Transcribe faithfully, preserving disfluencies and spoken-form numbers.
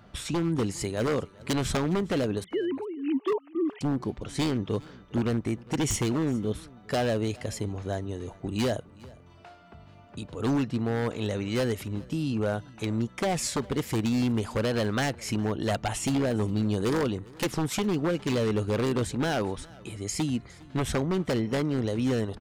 opción del segador, que nos aumenta la velocidad cinco por ciento durante tres segundos cada vez que hacemos daño de oscuridad. Y por último, en la habilidad definitiva, en mi caso preferí mejorar al máximo la pasiva dominio de golem, que funciona igual que la de los guerreros y magos, es decir, nos aumenta el daño en la vida de nuestro